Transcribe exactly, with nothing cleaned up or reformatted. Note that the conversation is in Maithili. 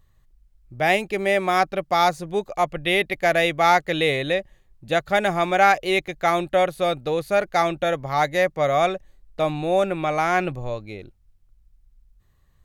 बैंकमे मात्र पासबुक अपडेट करयबाक लेल जखन हमरा एक काउंटरसँ दोसर काउंटर भागय पड़ल तऽ मोन म्लान भऽ गेल।